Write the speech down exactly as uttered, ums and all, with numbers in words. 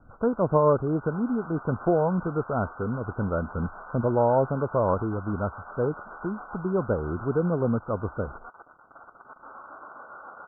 State authorities immediately conform to this action of the Convention, and the laws and authority of the United States cease to be obeyed within the limits of the state.